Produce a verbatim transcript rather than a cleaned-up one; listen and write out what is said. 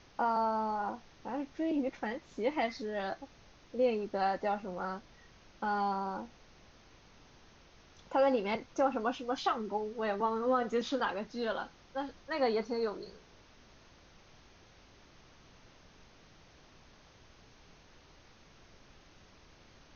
呃，反正《追鱼传奇》还是另一个叫什么？呃，它在里面叫什么什么上宫，我也忘忘记是哪个剧了。那那个也挺有名。